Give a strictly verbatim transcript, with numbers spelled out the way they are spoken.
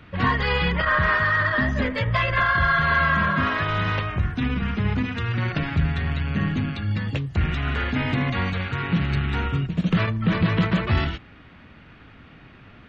Cadena setenta y dos.